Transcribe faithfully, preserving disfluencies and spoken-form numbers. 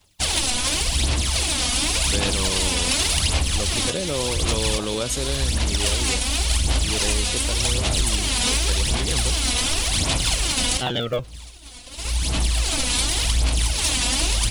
Pero lo quitaré, lo, lo, lo voy a hacer en mi día a día. Y veré qué tal me va y lo estaría escribiendo. Dale, bro.